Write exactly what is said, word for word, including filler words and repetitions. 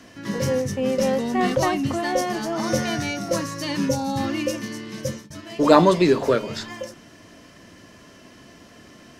Jugamos videojuegos.